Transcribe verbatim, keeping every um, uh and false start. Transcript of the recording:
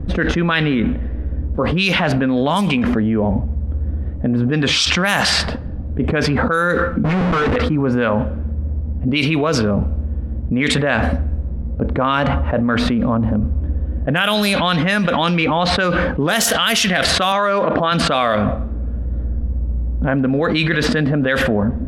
Minister to my need, for he has been longing for you all, and has been distressed because he heard you heard that he was ill. Indeed, he was ill, near to death, but God had mercy on him. And not only on him, but on me also, lest I should have sorrow upon sorrow. I am the more eager to send him, therefore,